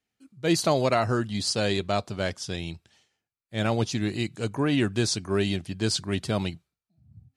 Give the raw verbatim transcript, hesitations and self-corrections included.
based on what I heard you say about the vaccine, and I want you to agree or disagree. And if you disagree, tell me